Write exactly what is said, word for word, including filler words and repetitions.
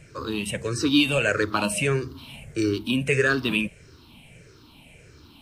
eh, se ha conseguido la reparación eh, integral de veinte